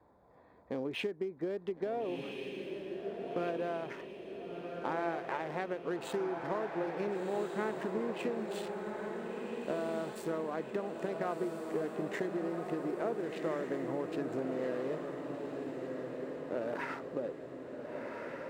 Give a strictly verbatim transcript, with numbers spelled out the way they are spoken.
and we should be good to go. But uh, I, I haven't received hardly any more contributions, uh, so I don't think I'll be uh, contributing to the other starving horses in the area. Uh, but